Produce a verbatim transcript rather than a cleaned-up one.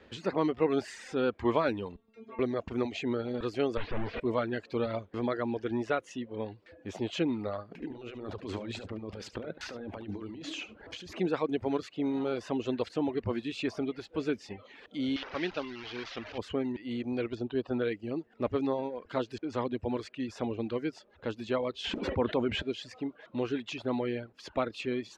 Że tak mamy problem z pływalnią. Problem na pewno musimy rozwiązać. Tam jest pływalnia, która wymaga modernizacji, bo jest nieczynna i nie możemy na to pozwolić. Na pewno to jest starania pani burmistrz. Wszystkim zachodniopomorskim samorządowcom mogę powiedzieć, jestem do dyspozycji. I pamiętam, że jestem posłem i reprezentuję ten region. Na pewno każdy zachodniopomorski samorządowiec, każdy działacz sportowy przede wszystkim może liczyć na moje wsparcie